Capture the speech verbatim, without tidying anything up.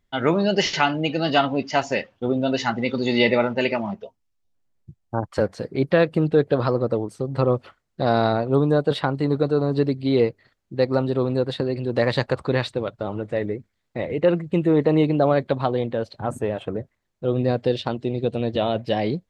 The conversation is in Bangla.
আর রবীন্দ্রনাথের শান্তিনিকেতন জানার কোনো ইচ্ছা আছে? রবীন্দ্রনাথের শান্তিনিকেতন যদি যেতে পারেন তাহলে কেমন হতো? আচ্ছা আচ্ছা, এটা কিন্তু একটা ভালো কথা বলছো। ধরো আহ রবীন্দ্রনাথের শান্তিনিকেতনে যদি গিয়ে দেখলাম যে রবীন্দ্রনাথের সাথে কিন্তু দেখা সাক্ষাৎ করে আসতে পারতাম আমরা চাইলেই। হ্যাঁ, এটার কিন্তু এটা নিয়ে কিন্তু আমার একটা ভালো ইন্টারেস্ট আছে আসলে। রবীন্দ্রনাথের শান্তিনিকেতনে যাওয়া যায়।